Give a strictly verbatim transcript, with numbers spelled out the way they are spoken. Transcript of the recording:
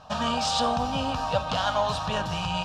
nei sogni pian piano sbiadì.